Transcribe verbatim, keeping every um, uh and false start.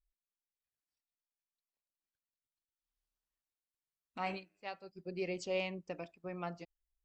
Ma hai iniziato tipo di recente, perché poi immagino.